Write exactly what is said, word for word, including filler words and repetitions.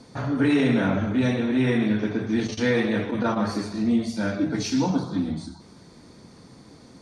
время, влияние времени, вот это движение, куда мы все стремимся и почему мы стремимся.